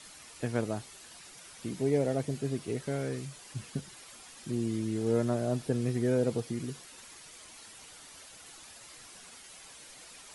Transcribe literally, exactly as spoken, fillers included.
Es verdad. Sí, pues y ahora la gente se queja y, y bueno, antes ni siquiera era posible.